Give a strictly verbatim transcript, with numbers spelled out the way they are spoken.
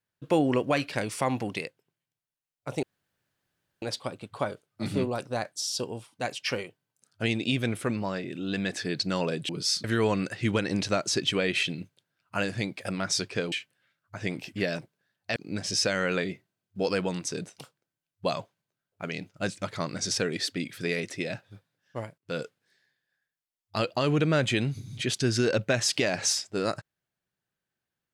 the ball at Waco fumbled it. I think that's quite a good quote. I mm-hmm. feel like that's sort of, that's true. I mean, even from my limited knowledge, was everyone who went into that situation, I don't think a massacre, I think, yeah, necessarily what they wanted. Well, I mean, I, I can't necessarily speak for the A T F. Right. But I, I would imagine, just as a, a best guess, that, that